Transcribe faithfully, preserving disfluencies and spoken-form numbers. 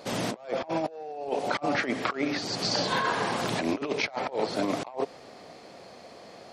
by humble country priests in little chapels in outer